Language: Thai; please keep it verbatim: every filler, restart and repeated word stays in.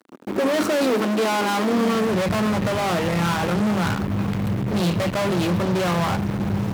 กูไม่เคยอยู่คนเดียวนะมึงเราอยู่ด้วยกันมาตลอดเลยอ่ะแล้วมึงอ่ะหนีไปเกาหลีคนเดียวอ่ะ